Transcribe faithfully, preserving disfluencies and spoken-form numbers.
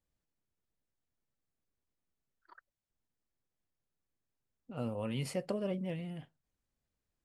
あの、俺インスタやったことないんだよね。